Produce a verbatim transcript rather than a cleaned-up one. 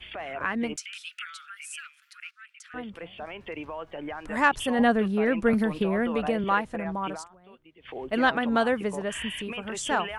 I meant to perhaps in another year bring her here and begin life in a modest way, and let my mother visit us and see for herself.